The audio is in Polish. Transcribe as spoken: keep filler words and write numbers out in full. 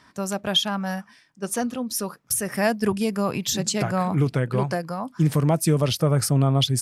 to zapraszamy do Centrum Psyche drugiego i trzeciego tak, lutego. lutego. Informacje o warsztatach są na naszej